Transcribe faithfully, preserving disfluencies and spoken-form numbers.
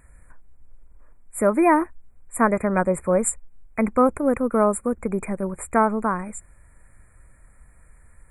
"Sylvia," sounded her mother's voice, and both the little girls looked at each other with startled eyes.